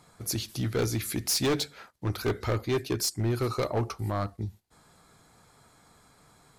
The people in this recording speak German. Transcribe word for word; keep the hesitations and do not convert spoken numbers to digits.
hat sich diversifiziert und repariert jetzt mehrere Automarken.